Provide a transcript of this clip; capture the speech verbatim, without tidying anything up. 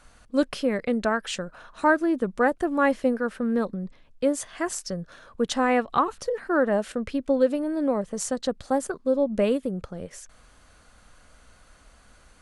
Look here, in Darkshire, hardly the breadth of my finger from Milton, is Heston, which I have often heard of from people living in the north as such a pleasant little bathing place.